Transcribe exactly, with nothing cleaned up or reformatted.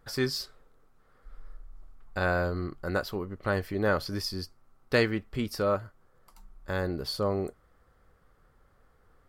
um, and that's what we'll be playing for you now. So this is David Peter and the song